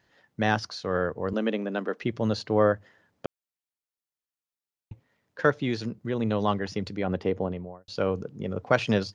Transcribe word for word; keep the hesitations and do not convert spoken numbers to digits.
masks or or limiting the number of people in the store. But curfews really no longer seem to be on the table anymore. So, you know, the question is,